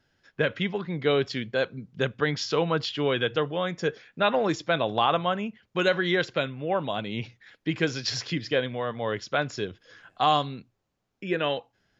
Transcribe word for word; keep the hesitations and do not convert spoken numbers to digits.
that people can go to that that brings so much joy that they're willing to not only spend a lot of money, but every year spend more money because it just keeps getting more and more expensive. Um, you know,